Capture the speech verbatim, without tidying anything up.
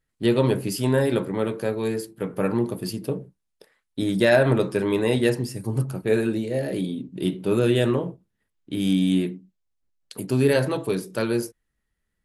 Llego a mi oficina y lo primero que hago es prepararme un cafecito y ya me lo terminé, ya es mi segundo café del día y, y todavía no. Y, y tú dirás, no, pues tal vez